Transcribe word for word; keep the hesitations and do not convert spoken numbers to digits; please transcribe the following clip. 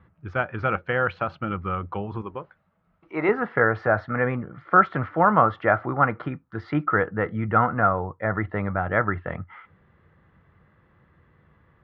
Is that is that a fair assessment of the goals of the book? It is a fair assessment. I mean, first and foremost, Jeff, we want to keep the secret that you don't know everything about everything.